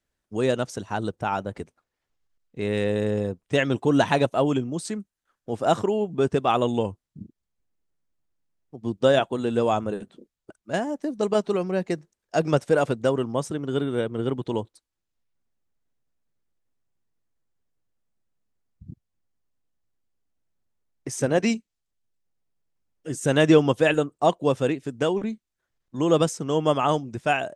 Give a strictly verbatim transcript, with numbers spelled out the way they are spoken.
وهي نفس الحل بتاعها ده كده. إيه، بتعمل كل حاجة في أول الموسم، وفي آخره بتبقى على الله، وبتضيع كل اللي هو عملته. ما تفضل بقى طول عمرها كده، أجمد فرقة في الدوري المصري من غير من غير بطولات. السنة دي السنة دي هم فعلا أقوى فريق في الدوري، لولا بس إن هم معاهم دفاع